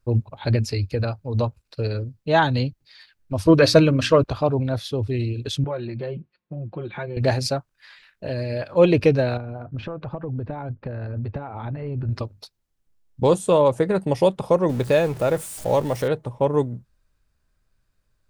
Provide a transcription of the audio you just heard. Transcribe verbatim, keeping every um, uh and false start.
وحاجات زي كده وضغط آه، يعني. المفروض أسلم مشروع التخرج نفسه في الأسبوع اللي جاي وكل حاجة جاهزة. آه، قول لي كده، مشروع التخرج بتاعك آه، بتاع عن ايه بالضبط؟ بص، هو فكرة مشروع التخرج بتاعي، انت عارف حوار مشاريع التخرج